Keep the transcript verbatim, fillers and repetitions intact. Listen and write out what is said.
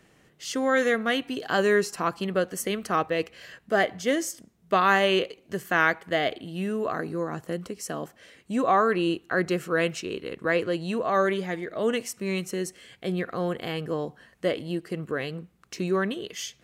Sure, there might be others talking about the same topic, but just by the fact that you are your authentic self, you already are differentiated, right? Like you already have your own experiences and your own angle that you can bring to your niche.